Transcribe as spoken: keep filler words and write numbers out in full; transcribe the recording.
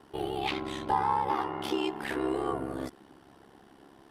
but I keep cruising.